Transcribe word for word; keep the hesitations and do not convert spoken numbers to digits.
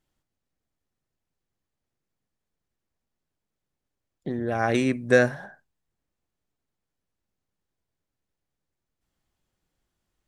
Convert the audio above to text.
اللعيب ده